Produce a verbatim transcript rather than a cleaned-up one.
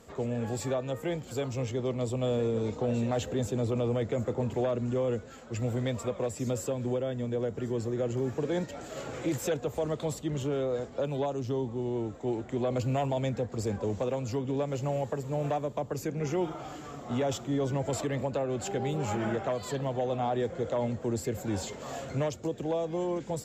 Com velocidade na frente, pusemos um jogador na zona, com mais experiência na zona do meio campo a controlar melhor os movimentos de aproximação do Aranha, onde ele é perigoso a ligar o jogo por dentro, e de certa forma conseguimos anular o jogo que o Lamas normalmente apresenta. O padrão de jogo do Lamas não, não dava para aparecer no jogo, e acho que eles não conseguiram encontrar outros caminhos e acaba por ser uma bola na área que acabam por ser felizes. Nós, por outro lado,